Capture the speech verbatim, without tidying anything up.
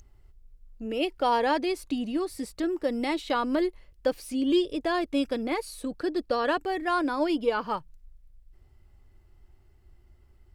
में कारा दे stereo system कन्नै शामल तफसीली हिदायतें कन्नै सुखद तौरा पर र्हाना होई गेआ हा।